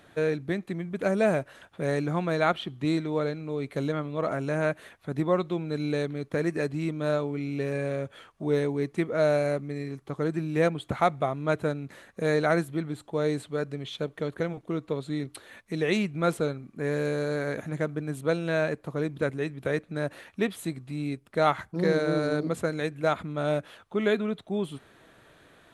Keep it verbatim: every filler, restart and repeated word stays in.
البنت من بيت اهلها، فاللي هو ما يلعبش بديله ولا انه يكلمها من ورا اهلها. فدي برضو من ال... من التقاليد القديمه وال... و... وتبقى من التقاليد اللي هي مستحبه عامه. آه، العريس بيلبس كويس وبيقدم الشبكه ويتكلموا بكل التفاصيل. العيد مثلا، آه، احنا كان بالنسبه لنا التقاليد بتاعت العيد بتاعتنا لبس جديد، كحك، آه، امم. مثلا العيد لحمه. كل عيد وليه طقوس.